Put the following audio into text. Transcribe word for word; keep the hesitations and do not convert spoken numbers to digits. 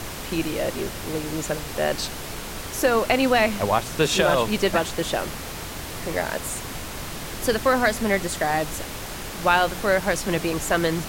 Pedia, you lazy son of a bitch. So anyway, I watched the show. You, watched, you did watch the show. Congrats. So the Four Horsemen are described. While the Four Horsemen are being summoned